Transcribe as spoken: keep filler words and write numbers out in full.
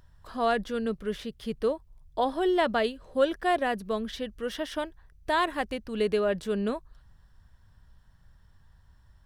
হওয়ার জন্য প্রশিক্ষিত, অহল্যাবাঈ হোলকার রাজবংশের প্রশাসন তাঁর হাতে তুলে দেওয়ার জন্য